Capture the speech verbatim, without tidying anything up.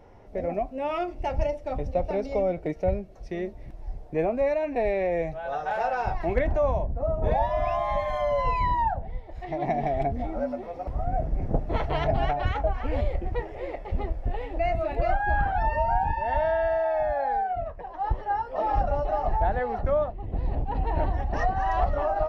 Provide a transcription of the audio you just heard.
Pero no. No, está fresco. Está fresco también. El cristal, sí. ¿De dónde eran? De Guadalajara. ¡Un grito! ¡Oh! Beso, beso. ¡Eh! ¡Otro, otro! ¿Ya le gustó?